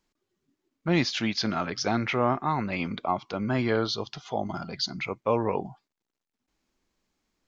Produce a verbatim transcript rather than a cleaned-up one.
Many streets in Alexandra are named after mayors of the former Alexandra Borough.